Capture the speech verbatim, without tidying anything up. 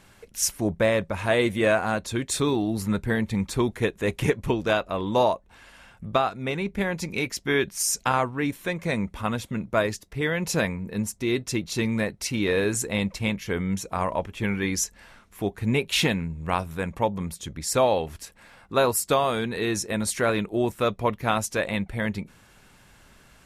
for bad behaviour are two tools in the parenting toolkit that get pulled out a lot. But many parenting experts are rethinking punishment-based parenting, instead teaching that tears and tantrums are opportunities for connection rather than problems to be solved. Lael Stone is an Australian author, podcaster and parenting